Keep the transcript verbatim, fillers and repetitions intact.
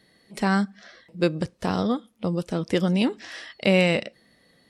הייתה בבתר, לא בתר טירונים,